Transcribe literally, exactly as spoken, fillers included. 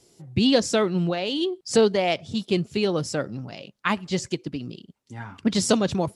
be a certain way so that he can feel a certain way. I just get to be me. Yeah. Which is so much more